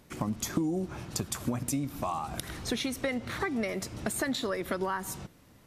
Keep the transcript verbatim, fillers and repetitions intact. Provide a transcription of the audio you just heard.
from two to twenty-five. So she's been pregnant essentially for the last